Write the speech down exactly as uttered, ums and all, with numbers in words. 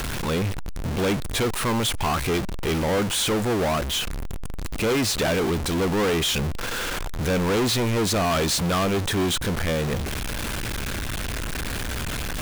Blake took from his pocket a large silver watch, gazed at it with deliberation, then raising his eyes, nodded to his companion.